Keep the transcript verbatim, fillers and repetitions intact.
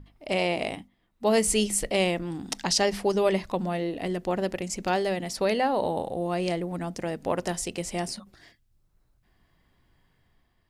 Eh, ¿Vos decís, eh, allá el fútbol es como el, el deporte principal de Venezuela o, o hay algún otro deporte así que sea su...